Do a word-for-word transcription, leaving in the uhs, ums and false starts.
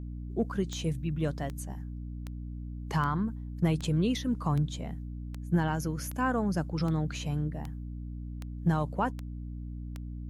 ukryć się w bibliotece. Tam, w najciemniejszym kącie, znalazł starą, zakurzoną księgę. Na okładce